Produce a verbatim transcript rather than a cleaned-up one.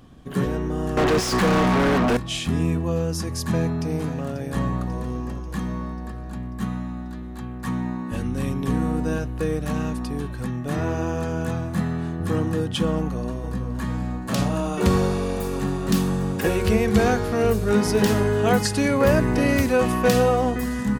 Grandma discovered that she was expecting my uncle, and they knew that they'd have to come back from the jungle. Ah, they came back from Brazil, hearts too empty to fill.